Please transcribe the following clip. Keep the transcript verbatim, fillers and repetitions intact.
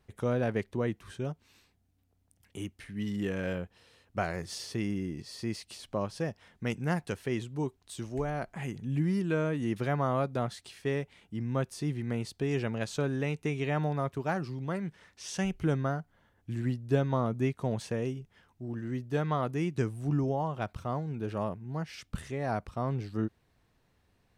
l'école avec toi et tout ça. Et puis, euh, ben, c'est, c'est ce qui se passait. Maintenant, tu as Facebook. Tu vois, hey, lui, là, il est vraiment hot dans ce qu'il fait. Il me motive, il m'inspire. J'aimerais ça l'intégrer à mon entourage ou même simplement lui demander conseil ou lui demander de vouloir apprendre. De genre, moi, je suis prêt à apprendre. Je veux